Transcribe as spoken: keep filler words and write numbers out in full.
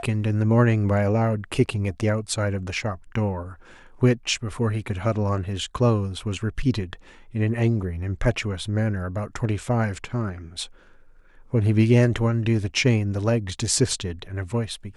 awakened in the morning by a loud kicking at the outside of the shop door, which, before he could huddle on his clothes, was repeated in an angry and impetuous manner about twenty-five times. When he began to undo the chain, the legs desisted, and a voice began.